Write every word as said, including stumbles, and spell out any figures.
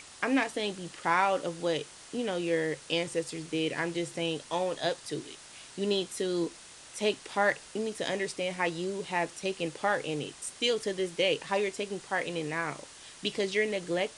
I'm not saying be proud of what, you know, your ancestors did. I'm just saying own up to it. You need to take part. You need to understand how you have taken part in it still to this day, how you're taking part in it now, because you're neglecting